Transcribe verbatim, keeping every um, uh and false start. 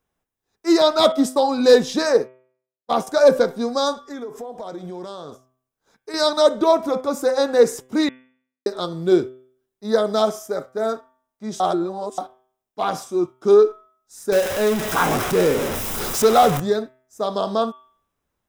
Il y en a qui sont légers parce qu'effectivement, ils le font par ignorance. Il y en a d'autres que c'est un esprit en eux. Il y en a certains qui sont parce que c'est un caractère. Cela vient, sa maman